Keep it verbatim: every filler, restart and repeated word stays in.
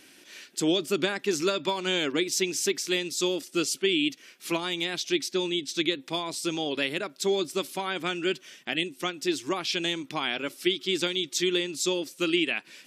Towards the back is Le Bonheur, racing six lengths off the speed. Flying Asterix still needs to get past them all. They head up towards the five hundred, and in front is Russian Empire. Rafiki is only two lengths off the leader.